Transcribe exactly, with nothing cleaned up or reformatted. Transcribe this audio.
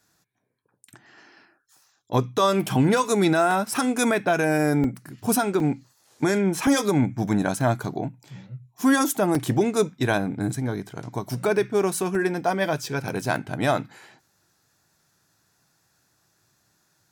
어떤 경력금이나 상금에 따른 포상금은 상여금 부분이라 생각하고 훈련 수당은 기본급이라는 생각이 들어요. 그러니까 국가대표로서 흘리는 땀의 가치가 다르지 않다면